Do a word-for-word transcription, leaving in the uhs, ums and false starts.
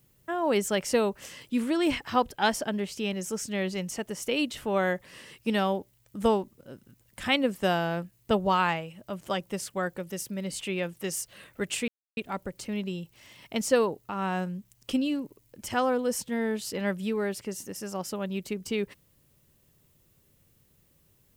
now is like, so you've really helped us understand as listeners and set the stage for, you know, the kind of the the why of like this work, of this ministry, of this retreat opportunity. And so um, can you tell our listeners and our viewers, because this is also on YouTube too,